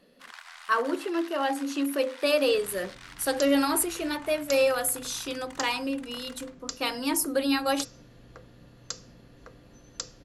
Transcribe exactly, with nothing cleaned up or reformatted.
A última que eu assisti foi Teresa. Só que eu já não assisti na T V, eu assisti no Prime Video, porque a minha sobrinha gosta